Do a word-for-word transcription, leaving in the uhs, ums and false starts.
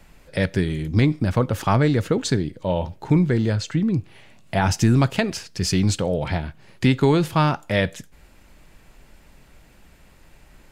at øh, mængden af folk, der fravælger Flow T V og kun vælger streaming, er steget markant det seneste år her. Det er gået fra, at